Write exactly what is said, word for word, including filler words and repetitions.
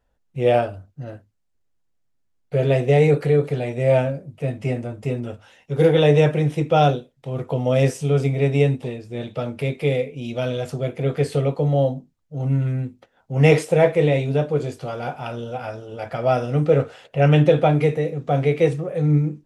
Ya. Ah. Pero la idea, yo creo que la idea, te entiendo, entiendo. Yo creo que la idea principal, por cómo es los ingredientes del panqueque y vale el azúcar, creo que es solo como un, un extra que le ayuda pues esto a la- al, al acabado, ¿no? Pero realmente el panquete, el panqueque es, em,